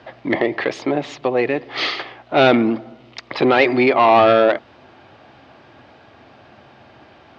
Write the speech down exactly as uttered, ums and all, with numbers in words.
Merry Christmas, belated. Um, tonight we are